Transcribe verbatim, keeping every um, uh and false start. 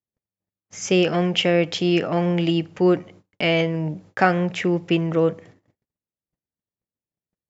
Seh Ong Charity, Ong Li Phut and Kang Choo Bin Road.